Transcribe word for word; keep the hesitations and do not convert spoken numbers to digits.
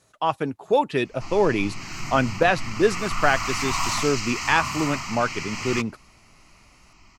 often quoted authorities on best business practices to serve the affluent market, including